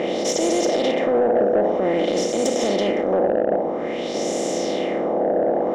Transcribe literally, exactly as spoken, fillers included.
Stated editorial position is independent rule.